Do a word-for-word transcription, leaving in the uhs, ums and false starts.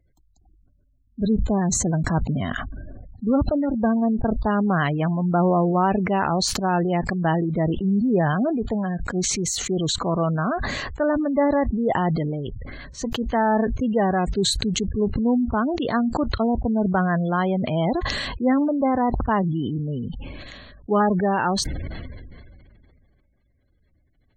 Berita selengkapnya. Dua penerbangan pertama yang membawa warga Australia kembali dari India di tengah krisis virus corona telah mendarat di Adelaide. Sekitar tiga ratus tujuh puluh penumpang diangkut oleh penerbangan Lion Air yang mendarat pagi ini. Warga Australia